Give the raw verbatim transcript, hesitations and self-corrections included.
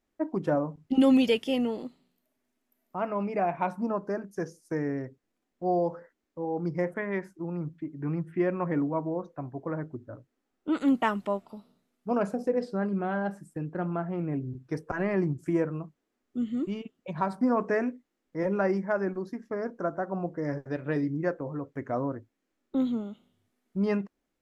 ¿Has escuchado? No, mire que no. Ah, no, mira, Hazbin Hotel se, se- o, o Mi jefe es un infi- de un infierno, Helúa Boss, tampoco las he escuchado. Mm, mm, tampoco. Bueno, esas series son animadas, se centran más en el que están en el infierno. Ujú. Y en Hazbin Hotel es la hija de Lucifer, trata como que de redimir a todos los pecadores. Ujú.